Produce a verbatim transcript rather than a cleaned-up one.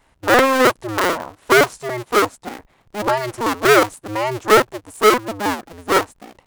Mile after mile, faster and faster, they went until at last the man dropped at the side of the road, exhausted.